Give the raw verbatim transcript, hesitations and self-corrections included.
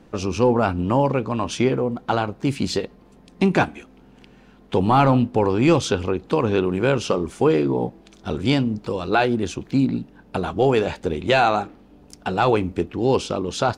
Sus obras no reconocieron al artífice. En cambio, tomaron por dioses rectores del universo al fuego, al viento, al aire sutil, a la bóveda estrellada, al agua impetuosa, a los astros